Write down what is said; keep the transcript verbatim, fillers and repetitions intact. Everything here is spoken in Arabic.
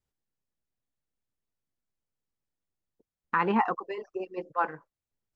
عليها اقبال جامد بره.